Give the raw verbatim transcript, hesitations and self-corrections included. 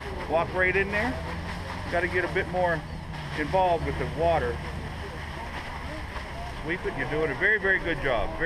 Walk right in there. Got to get a bit more involved with the water. Sweep it. You're doing a very, very good job. Very